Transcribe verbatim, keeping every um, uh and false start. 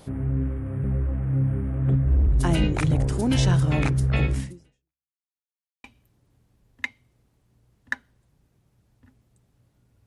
Ein elektronischer Raum im physischen.